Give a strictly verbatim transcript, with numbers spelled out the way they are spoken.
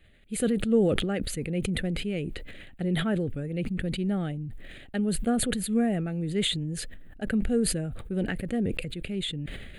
He studied law at Leipzig in eighteen twenty-eight and in Heidelberg in eighteen twenty-nine, and was thus what is rare among musicians, a composer with an academic education.